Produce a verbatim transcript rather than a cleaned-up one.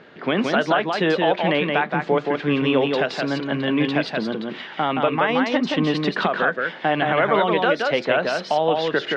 Quince, I'd like, I'd like to, to alternate back and forth between the Old Testament and the New Testament, um, but my intention is to cover, and however long it does take us, all of Scripture.